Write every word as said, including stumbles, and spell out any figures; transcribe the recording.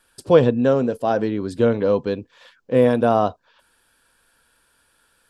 this point had known that five eighty was going to open. And uh,